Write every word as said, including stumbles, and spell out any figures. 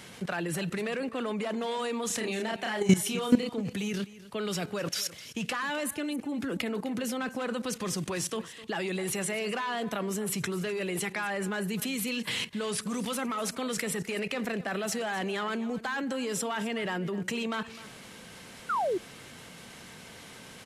El primero, en Colombia no hemos tenido una tradición de cumplir con los acuerdos. Y cada vez que uno incumple, que no cumples un acuerdo, pues por supuesto la violencia se degrada, entramos en ciclos de violencia cada vez más difícil, los grupos armados con los que se tiene que enfrentar la ciudadanía van mutando y eso va generando un clima